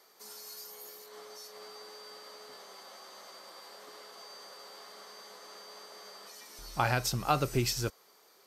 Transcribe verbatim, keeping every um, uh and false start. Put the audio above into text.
I had some other pieces of